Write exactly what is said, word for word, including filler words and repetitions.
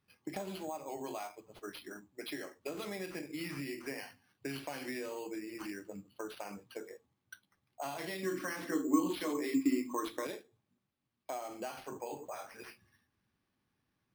because there's a lot of overlap with the first year material. Doesn't mean it's an easy exam. They just find it to be a little bit easier than the first time they took it. Uh, again, your transcript will show A P course credit. Um, that's for both classes.